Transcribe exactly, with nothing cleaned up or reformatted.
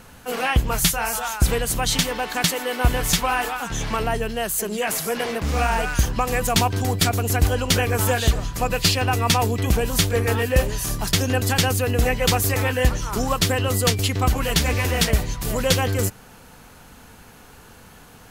Right my side, svele sibashiye bakhathelena let's ride my lioness and yes vele ngine-pride bangenza amaphutha bengisacela ungibekezele mabekushela ngamahudu vele uzibhekelele asigcine emthandazweni ngeke basekele uwe kuphela ozongikhipha kule ntekelele vule kade